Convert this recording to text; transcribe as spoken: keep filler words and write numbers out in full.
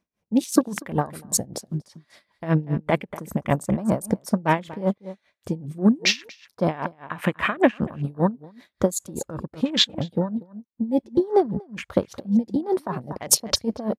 nicht so gut gelaufen sind. Und ähm, da gibt es eine ganze Menge. Es gibt zum Beispiel den Wunsch der Afrikanischen Union, dass die Europäische Union mit ihnen spricht und mit ihnen verhandelt, als Vertreter